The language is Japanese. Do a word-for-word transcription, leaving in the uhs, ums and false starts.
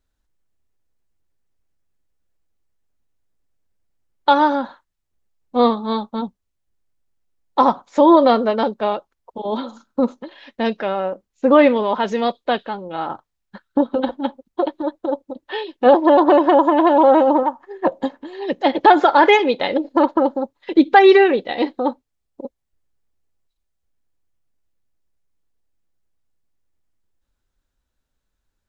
ああ、うんうんうん。あ、そうなんだ。なんか、こう、なんか、すごいもの始まった感が。炭素あれみたいな。いっぱいいるみたいな。